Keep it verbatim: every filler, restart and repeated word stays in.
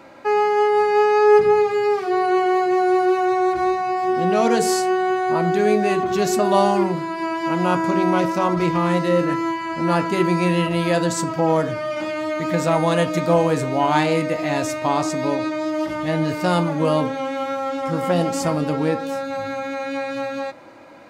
And notice I'm doing it just alone. I'm not putting my thumb behind it. I'm not giving it any other support because I want it to go as wide as possible. And the thumb will prevent some of the width.